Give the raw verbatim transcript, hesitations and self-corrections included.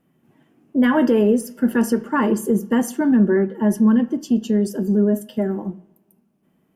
Nowadays, Professor Price is best remembered as one of the teachers of Lewis Carroll.